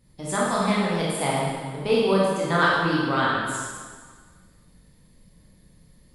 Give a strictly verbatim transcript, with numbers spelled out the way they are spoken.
As Uncle Henry had said, the big woods did not breed runs.